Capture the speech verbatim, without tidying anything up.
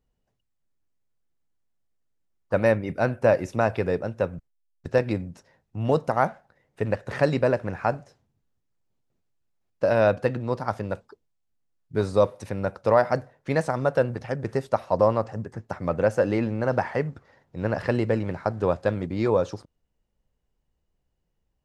تمام، يبقى انت اسمها كده، يبقى انت بتجد متعة في انك تخلي بالك من حد. ت- آه، بتجد متعة في انك، بالظبط، في انك تراعي حد. في ناس عامة بتحب تفتح حضانة، تحب تفتح مدرسة. ليه؟ لان انا بحب ان انا اخلي بالي من حد واهتم بيه واشوف